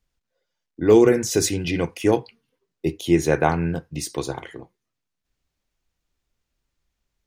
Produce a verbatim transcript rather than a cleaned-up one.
Lawrence si inginocchiò e chiese ad Anne di sposarlo.